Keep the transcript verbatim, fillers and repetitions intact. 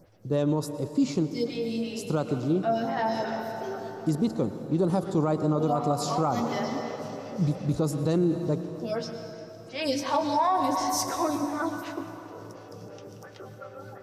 The most efficient strategy is Bitcoin. You don't have to write another Atlas Shrugged. Be because then, like... Jeez, how long is this going on?